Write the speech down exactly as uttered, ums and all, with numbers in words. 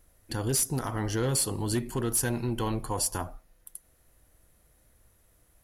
Gitarristen, Arrangeurs und Musikproduzenten Don Costa.